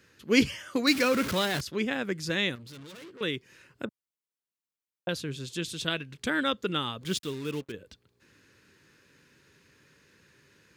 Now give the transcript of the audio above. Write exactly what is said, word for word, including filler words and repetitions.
We we go to class. We have exams. And lately, professors has just decided to turn up the knob just a little bit.